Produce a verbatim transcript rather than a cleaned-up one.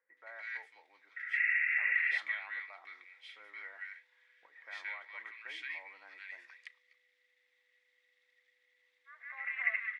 be barefoot, but we'll just have a scan around the band for uh, what it sounds like on retrieve more than anything.